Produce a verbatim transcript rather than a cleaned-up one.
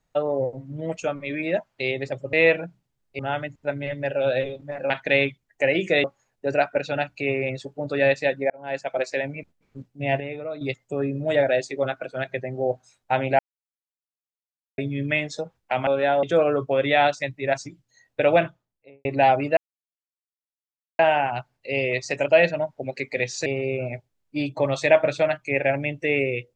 mucho a mi vida. Eh, desafortunadamente, y nuevamente también me, eh, me creí, creí que de otras personas que en su punto ya decía, llegaron a desaparecer en mí. Me alegro y estoy muy agradecido con las personas que tengo a mi lado. Inmenso, amado de algo. Yo lo podría sentir así, pero bueno, eh, la vida eh, se trata de eso, ¿no? Como que crecer eh, y conocer a personas que realmente